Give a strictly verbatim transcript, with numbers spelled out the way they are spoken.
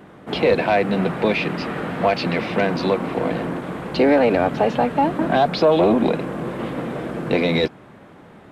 Kid hiding in the bushes, watching your friends look for you. Do you really know a place like that? Absolutely. You can get